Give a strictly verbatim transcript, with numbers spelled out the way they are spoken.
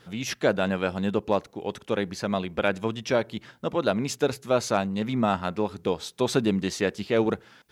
Výška daňového nedoplatku, od ktorej by sa mali brať vodičáky, no podľa ministerstva sa nevymáha dlh do stosedemdesiat eur.